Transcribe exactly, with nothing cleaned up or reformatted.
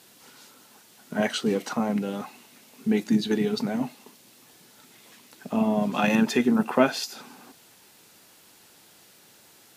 I actually have time to make these videos now. Um, I am taking requests.